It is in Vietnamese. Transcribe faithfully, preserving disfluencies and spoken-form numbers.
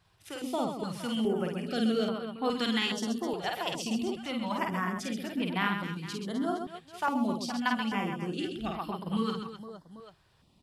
Sự phổ của sương mù và những cơn mưa, hồi tuần này chính phủ đã phải chính thức tuyên bố hạn hán trên khắp miền Nam và miền Trung đất nước sau một trăm năm mươi ngày với ít hoặc không có mưa.